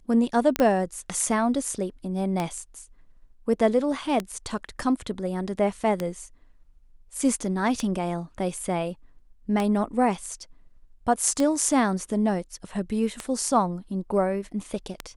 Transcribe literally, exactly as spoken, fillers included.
when the other birds are sound asleep in their nests, with their little heads tucked comfortably under their feathers. Sister Nightingale, they say, may not rest, but still sounds the notes of her beautiful song in grove and thicket.